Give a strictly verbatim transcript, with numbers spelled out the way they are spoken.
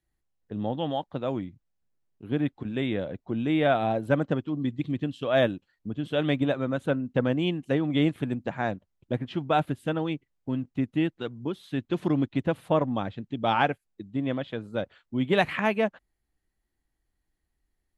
الموضوع معقد قوي. غير الكليه، الكليه آه، زي ما انت بتقول بيديك مئتين سؤال، مئتين سؤال ما يجي لا مثلا ثمانين تلاقيهم جايين في الامتحان. لكن شوف بقى في الثانوي كنت تت- بص تفرم الكتاب فرمه عشان تبقى عارف الدنيا ماشيه ازاي، ويجي لك حاجه.